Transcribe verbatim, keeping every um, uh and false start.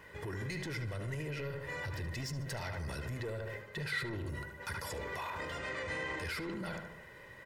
politischen Manege hat in diesen Tagen mal wieder der Schuldenakrobat. Der Schuldenakrobat